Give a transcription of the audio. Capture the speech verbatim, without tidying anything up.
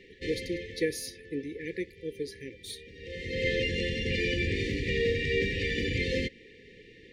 rusty chest in the attic of his house.